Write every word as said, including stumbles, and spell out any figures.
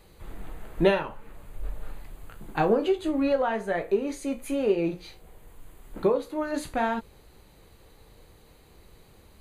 Now, I want you to realize that A C T H goes through this path